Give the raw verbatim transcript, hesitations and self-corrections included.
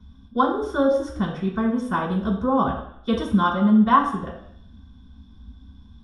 one who serves his country by residing abroad, yet is not an ambassador.